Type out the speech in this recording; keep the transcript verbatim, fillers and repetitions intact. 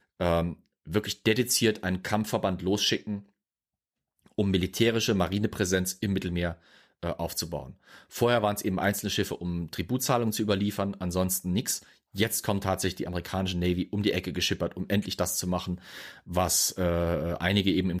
ähm, wirklich dediziert einen Kampfverband losschicken, um militärische Marinepräsenz im Mittelmeer äh, aufzubauen. Vorher waren es eben einzelne Schiffe, um Tributzahlungen zu überliefern, ansonsten nichts. Jetzt kommt tatsächlich die amerikanische Navy um die Ecke geschippert, um endlich das zu machen, was äh, einige eben im